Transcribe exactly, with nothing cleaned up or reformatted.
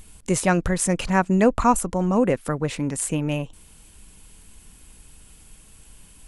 This young person can have no possible motive for wishing to see me.